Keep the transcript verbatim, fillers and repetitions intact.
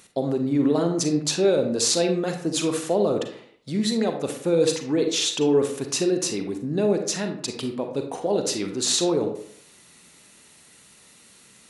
On the new lands in turn, the same methods were followed, using up the first rich store of fertility with no attempt to keep up the quality of the soil.